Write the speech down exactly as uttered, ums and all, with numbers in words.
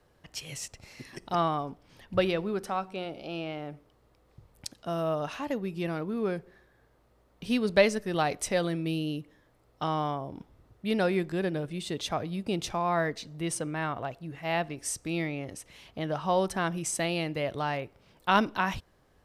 my chest. um, but yeah, we were talking, and uh, how did we get on it? We were, he was basically like telling me, um, you know, you're good enough. You should charge. You can charge this amount. Like, you have experience. And the whole time he's saying that, like, I'm, I,